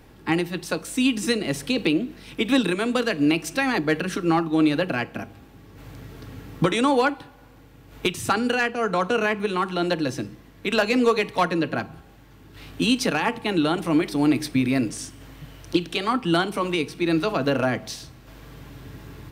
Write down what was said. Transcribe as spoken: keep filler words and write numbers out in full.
And if it succeeds in escaping, it will remember that next time I better should not go near that rat trap. But you know what? Its son rat or daughter rat will not learn that lesson. It will again go get caught in the trap. Each rat can learn from its own experience. It cannot learn from the experience of other rats.